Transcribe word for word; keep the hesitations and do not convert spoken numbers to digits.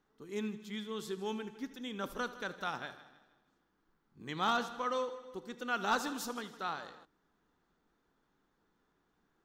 तो इन चीजों से मोमिन कितनी नफरत करता है। नमाज पढ़ो तो कितना लाजिम समझता है।